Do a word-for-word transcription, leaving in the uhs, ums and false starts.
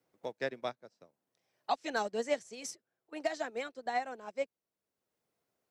qualquer embarcação. Ao final do exercício, o engajamento da aeronave